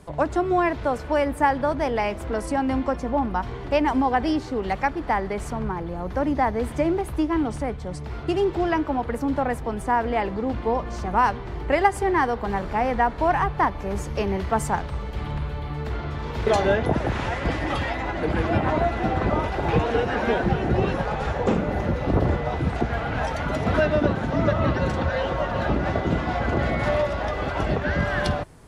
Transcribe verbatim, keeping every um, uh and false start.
Ocho muertos fue el saldo de la explosión de un coche bomba en Mogadishu, la capital de Somalia. Autoridades ya investigan los hechos y vinculan como presunto responsable al grupo Shabab, relacionado con Al Qaeda por ataques en el pasado.